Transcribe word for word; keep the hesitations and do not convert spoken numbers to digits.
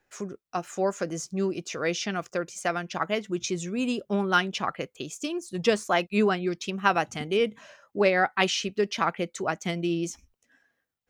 for, uh, for for this new iteration of thirty-seven Chocolates, which is really online chocolate tastings, so just like you and your team have attended, where I ship the chocolate to attendees